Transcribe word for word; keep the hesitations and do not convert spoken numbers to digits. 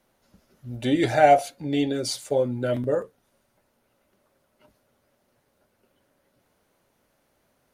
Do you have Nina's phone number?